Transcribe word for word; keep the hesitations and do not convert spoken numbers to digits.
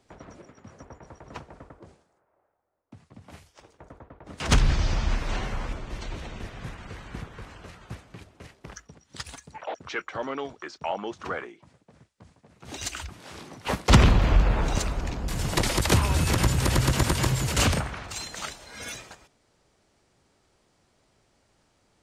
Chip terminal is almost ready.